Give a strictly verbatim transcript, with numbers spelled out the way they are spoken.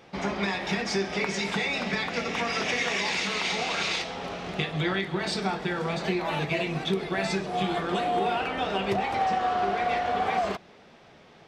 From Matt Kenseth, Casey Kane back to the front of the field, long-term board. Getting very aggressive out there, Rusty. Are they getting too aggressive too early? Well, I don't know. I mean, they can tell the ring after the race.